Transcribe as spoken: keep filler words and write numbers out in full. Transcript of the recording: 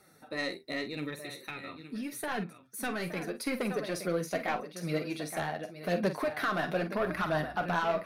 at, at University of Chicago. You've said so many things, but two things that just really stuck out to me that you just said. The, the quick comment, but important comment about